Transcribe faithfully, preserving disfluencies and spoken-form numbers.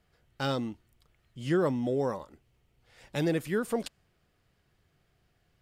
um, you're a moron. And then if you're from